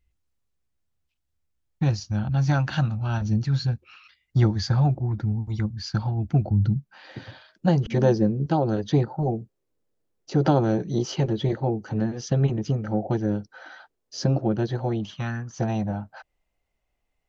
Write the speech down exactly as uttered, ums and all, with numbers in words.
确实啊，那这样看的话，人就是有时候孤独，有时候不孤独。那你觉得人到了最后，就到了一切的最后，可能生命的尽头或者生活的最后一天之类的，